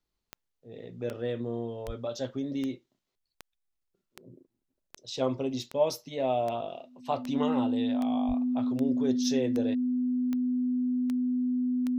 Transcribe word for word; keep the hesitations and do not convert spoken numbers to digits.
e berremo, e ba- cioè quindi siamo predisposti a, fatti male, a, a comunque cedere.